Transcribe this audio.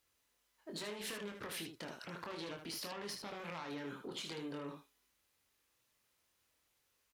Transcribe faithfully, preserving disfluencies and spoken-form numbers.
Jennifer ne approfitta, raccoglie la pistola e spara a Ryan, uccidendolo.